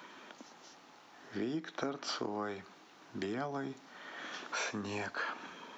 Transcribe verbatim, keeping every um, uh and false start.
виктор цой белый снег.